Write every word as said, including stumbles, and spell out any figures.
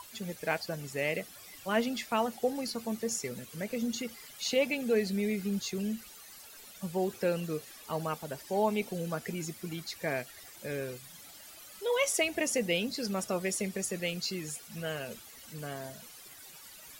o Retrato da Miséria. Lá a gente fala como isso aconteceu, né? Como é que a gente chega em dois mil e vinte e um voltando ao mapa da fome, com uma crise política, uh, não é sem precedentes, mas talvez sem precedentes na, na,